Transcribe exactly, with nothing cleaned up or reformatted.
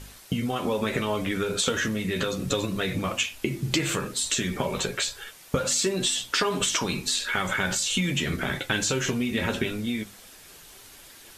you might well make an argument that social media doesn't doesn't make much difference to politics. But since Trump's tweets have had huge impact and social media has been used